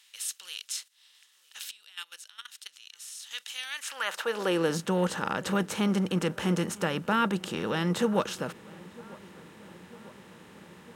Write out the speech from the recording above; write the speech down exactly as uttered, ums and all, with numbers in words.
split. A few hours after this, her parents left with Leela's daughter to attend an Independence Day barbecue and to watch the